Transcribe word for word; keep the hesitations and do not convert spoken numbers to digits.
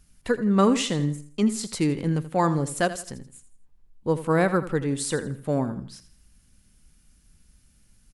Certain motions institute in the formless substance will forever produce certain forms.